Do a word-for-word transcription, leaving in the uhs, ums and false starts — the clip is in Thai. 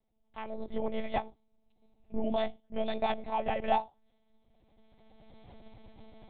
อ่านอยู่นี่ยังรู้ไหมเรื่องการข่าวใหญ่ไปแล้ว